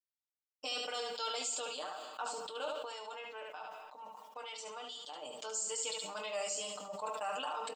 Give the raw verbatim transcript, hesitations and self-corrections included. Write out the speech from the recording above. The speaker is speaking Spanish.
que de pronto la historia a futuro puede poner, a- como ponerse malita, entonces de cierta manera deciden cómo cortarla, aunque